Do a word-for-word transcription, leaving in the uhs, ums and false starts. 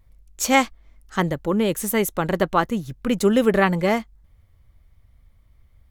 ச்சே, அந்த பொண்ணு எக்சர்சைஸ் பண்றத பாத்து இப்படி ஜொள்ளு விடுறானுங்க.